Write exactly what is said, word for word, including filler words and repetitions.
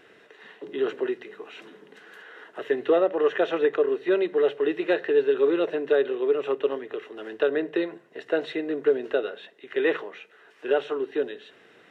y los políticos, acentuada por los casos de corrupción y por las políticas que desde el Gobierno central y los gobiernos autonómicos fundamentalmente están siendo implementadas y que lejos de dar soluciones